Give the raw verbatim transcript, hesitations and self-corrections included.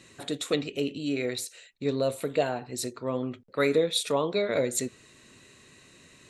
After twenty-eight years, your love for God, has it grown greater, stronger, or is it